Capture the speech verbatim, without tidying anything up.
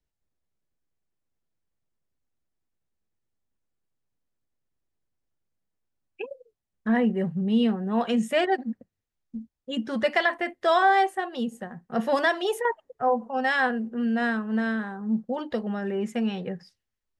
Ay, Dios mío, no, en serio. ¿Y tú te calaste toda esa misa? ¿O fue una misa o fue una, una, una, un culto, como le dicen ellos?